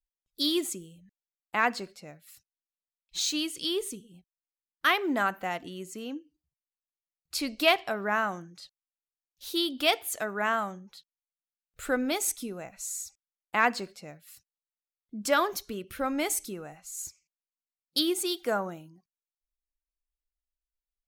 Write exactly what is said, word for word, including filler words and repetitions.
Easy, adjective. She's easy. I'm not that easy. To get around. He gets around. Promiscuous, adjective. Don't be promiscuous. Easygoing.